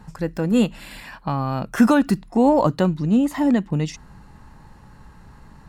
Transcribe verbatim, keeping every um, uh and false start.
그랬더니 어, 그걸 듣고 어떤 분이 사연을 보내주